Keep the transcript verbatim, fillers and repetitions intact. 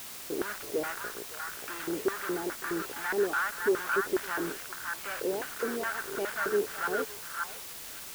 Nachlässt. Im sogenannten Januar zweitausendfünf, der ersten Jahreszeit